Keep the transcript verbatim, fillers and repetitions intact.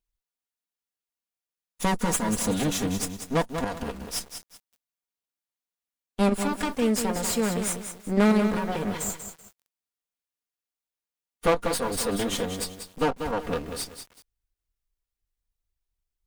Focus on solutions, not problems. Enfócate en soluciones, no en problemas. Focus on solutions, not problems.